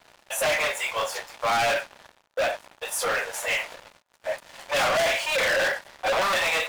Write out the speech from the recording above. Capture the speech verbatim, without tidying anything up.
seconds equals fifty-five, but it's sort of the same thing. Okay. Now right here, I wanted to get